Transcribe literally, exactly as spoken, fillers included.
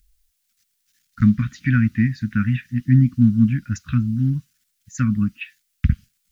Comme particularité, ce tarif est uniquement vendu à Strasbourg et Sarrebruck.